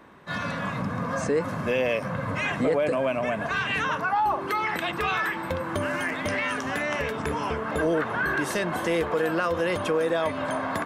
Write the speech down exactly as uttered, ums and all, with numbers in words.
¿Sí? De... ¿Y este? Bueno, bueno, bueno. Uh, Vicente por el lado derecho era